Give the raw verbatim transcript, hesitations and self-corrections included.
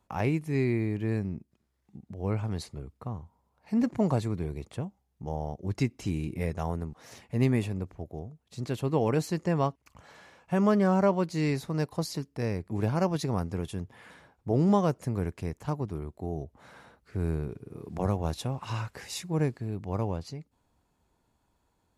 아이들은 뭘 하면서 놀까? 핸드폰 가지고 놀겠죠? 뭐 오티티에 나오는 애니메이션도 보고. 진짜 저도 어렸을 때 막 할머니 할아버지 손에 컸을 때 우리 할아버지가 만들어준 목마 같은 거 이렇게 타고 놀고, 그 뭐라고 하죠? 아, 그 시골에 그 뭐라고 하지?